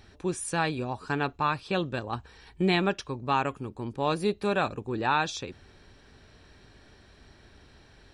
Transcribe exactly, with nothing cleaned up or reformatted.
opusa Johana Pachelbela, nemačkog baroknog kompozitora, orguljaša i